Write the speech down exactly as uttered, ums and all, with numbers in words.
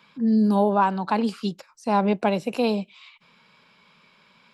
No va, no califica. O sea, me parece que